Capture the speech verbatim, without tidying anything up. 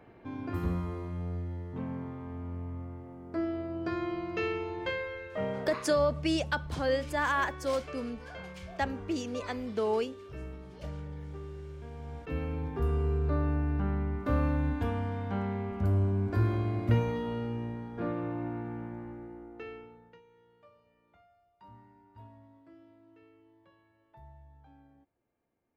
Ka chopi a phol cha a cho tum tampi ni andoi